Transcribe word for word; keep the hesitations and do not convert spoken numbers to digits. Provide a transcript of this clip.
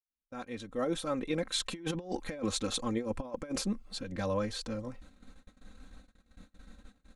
"That is a gross and inexcusable carelessness on your part, Benson," said Galloway sternly.